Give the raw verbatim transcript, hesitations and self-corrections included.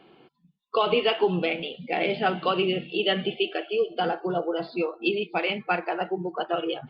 codi de conveni, que és el codi identificatiu de la col·laboració i diferent per cada convocatòria.